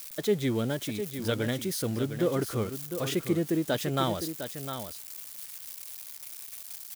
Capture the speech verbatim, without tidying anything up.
ताचे जिवनाची, जगण्याची समृध्द अडखळ अशें कितें तरी ताचें नांव आसा.